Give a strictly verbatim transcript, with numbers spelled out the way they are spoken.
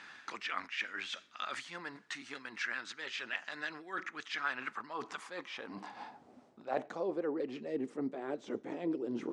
junctures of human-to-human transmission, and then worked with China to promote the fiction that COVID originated from bats or pangolins